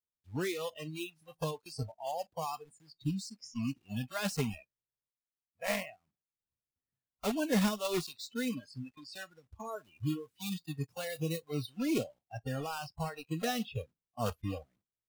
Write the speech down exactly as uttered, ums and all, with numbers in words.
real and needs the focus of all provinces to succeed in addressing it. Bam! I wonder how those extremists in the Conservative Party who refused to declare that it was real at their last party convention are feeling.